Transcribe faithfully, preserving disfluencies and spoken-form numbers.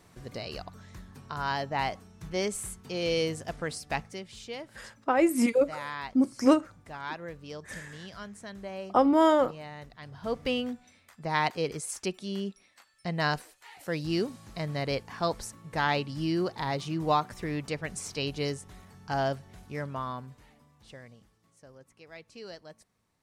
of the day, y'all. Uh, that this is a perspective shift Faiz yok. that Mutlu. God revealed to me on Sunday. Ama... And I'm hoping that it is sticky enough for you and that it helps guide you as you walk through different stages of your mom journey. So let's get right to it. Let's